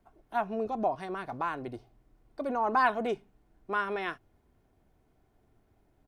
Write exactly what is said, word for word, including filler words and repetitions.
อ่ะมึงก็บอกให้มากลับบ้านไปดิก็ไปนอนบ้านเขาดิมาทำไมอ่ะ